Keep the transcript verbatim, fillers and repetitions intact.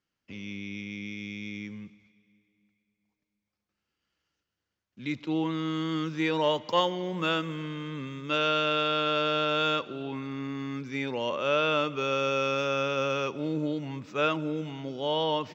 لتنذر قوما ما أنذر آباؤهم فهم غافلون